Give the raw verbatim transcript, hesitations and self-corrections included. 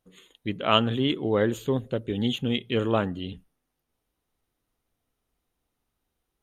від Англії, Уельсу та Північної Ірландії.